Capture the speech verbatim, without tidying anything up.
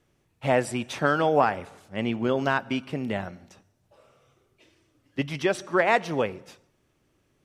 has eternal life, and he will not be condemned. Did you just graduate?